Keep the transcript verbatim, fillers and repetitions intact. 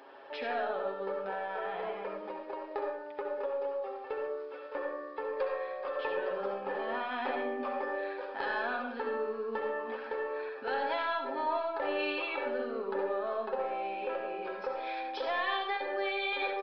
troubled mind, troubled mind. I'm blue, but I won't be blue always. Try the wind